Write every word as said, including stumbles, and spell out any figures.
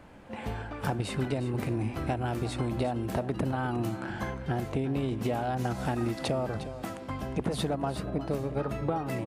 habis hujan mungkin nih, karena habis hujan. Tapi tenang, nanti nih jalan akan dicor. Kita sudah masuk pintu gerbang nih.